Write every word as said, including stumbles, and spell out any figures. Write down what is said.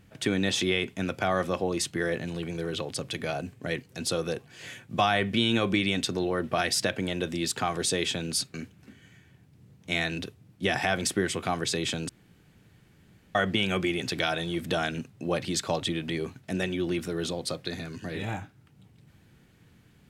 to initiate in the power of the Holy Spirit and leaving the results up to God, right? And so that by being obedient to the Lord, by stepping into these conversations and, yeah, having spiritual conversations, are being obedient to God, and you've done what he's called you to do, and then you leave the results up to him, right? Yeah.